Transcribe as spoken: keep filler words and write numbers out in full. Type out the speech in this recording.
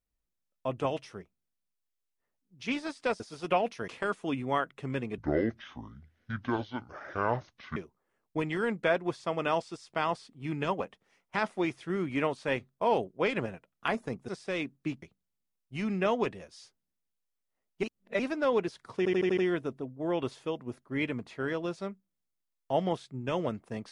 adultery. Jesus does this as adultery. Careful you aren't committing adultery. He doesn't have to. When you're in bed with someone else's spouse, you know it. Halfway through, you don't say, oh, wait a minute, I think this is say, be. You know it is. Even though it is clear that the world is filled with greed and materialism, almost no one thinks